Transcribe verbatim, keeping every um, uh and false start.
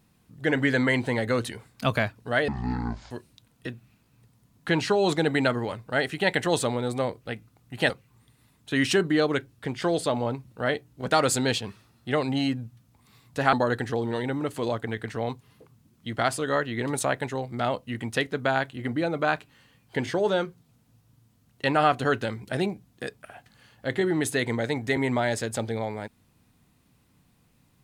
going to be the main thing I go to. Okay. Right? It control is going to be number one, right? If you can't control someone, there's no, like, you can't. So you should be able to control someone, right, without a submission. You don't need to have a bar to control them. You don't need them in a footlock to control them. You pass their guard, you get them in side control, mount, you can take the back, you can be on the back, control them, and not have to hurt them. I think, it, I could be mistaken, but I think Damian Maia said something along the line.